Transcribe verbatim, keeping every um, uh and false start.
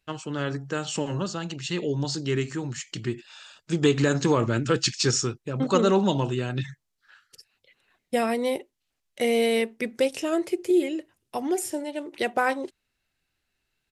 sona erdikten sonra sanki bir şey olması gerekiyormuş gibi bir beklenti var bende açıkçası. Ya Hı bu kadar hı. olmamalı yani. Yani eee, bir beklenti değil ama sanırım ya ben